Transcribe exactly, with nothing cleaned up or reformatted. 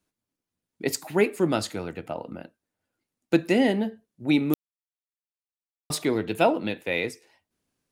It's great for muscular development. But then we move muscular development phase,